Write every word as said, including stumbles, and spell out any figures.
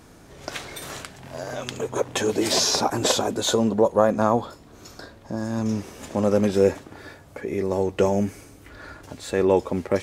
Um, we've got two of these sat inside the cylinder block right now. Um, one of them is a pretty low dome, I'd say low compression.